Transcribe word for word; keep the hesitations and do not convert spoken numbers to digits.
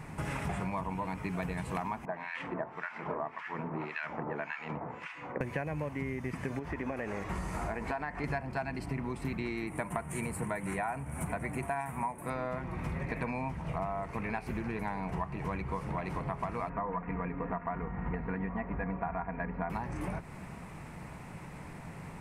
semua rombongan tiba dengan selamat dan tidak kurang untuk apapun di dalam perjalanan ini. Rencana mau didistribusi di mana nih? Rencana kita rencana distribusi di tempat ini sebagian, tapi kita mau ke ketemu uh, koordinasi dulu dengan wakil wali, wali kota Palu atau wakil wali kota Palu. Dan selanjutnya kita minta arahan dari sana.